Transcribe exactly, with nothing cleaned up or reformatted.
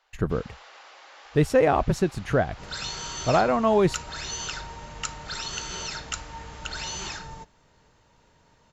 extrovert. They say opposites attract, but I don't always...